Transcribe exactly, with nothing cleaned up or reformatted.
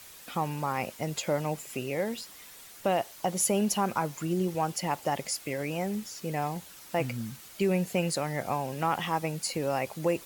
overcome my internal fears. But at the same time, I really want to have that experience, you know, like mm-hmm. doing things on your own, not having to like wait